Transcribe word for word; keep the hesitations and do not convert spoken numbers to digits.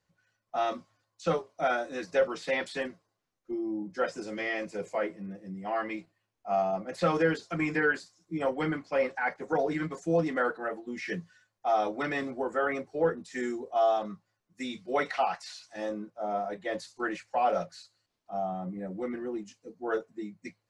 Um, so uh, there's Deborah Sampson, who dressed as a man to fight in the, in the Army. Um, and so there's, I mean, there's, you know, women play an active role. Even before the American Revolution, uh, women were very important to um, the boycotts and uh, against British products. Um, you know, women really were the, the